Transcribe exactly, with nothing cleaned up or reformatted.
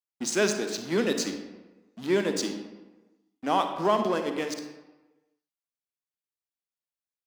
He says this, unity, unity, not grumbling against